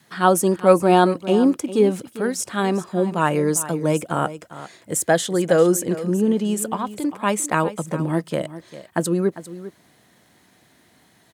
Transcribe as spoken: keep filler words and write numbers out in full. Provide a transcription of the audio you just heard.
housing program aimed to give first-time homebuyers a leg up, especially those in communities often priced out of the market. As we re-